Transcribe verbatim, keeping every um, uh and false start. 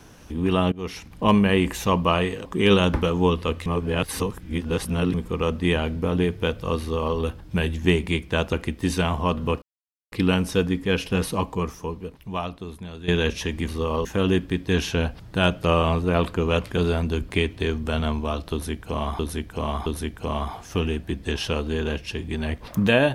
Világos, amelyik szabály életben voltak a játszók, de mikor a diák belépett, azzal megy végig. Tehát aki tizenhatban kilencedikes lesz, akkor fog változni az érettségi felépítése, tehát az elkövetkezendő két évben nem változik a, változik a, változik a fölépítése az érettséginek. De